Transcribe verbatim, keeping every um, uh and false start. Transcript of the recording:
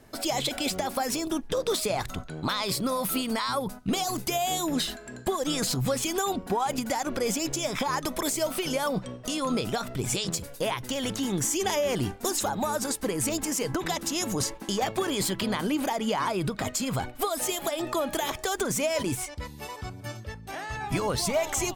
Você acha que está fazendo tudo certo, mas no final, meu Deus! Por isso, você não pode dar o presente errado pro seu filhão. E o melhor presente é aquele que ensina ele, os famosos presentes educativos. E é por isso que na Livraria A Educativa, você vai encontrar todos eles. E você que se